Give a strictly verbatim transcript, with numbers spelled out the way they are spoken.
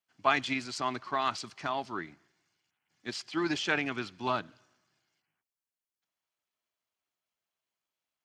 by Jesus on the cross of Calvary. It's through the shedding of his blood.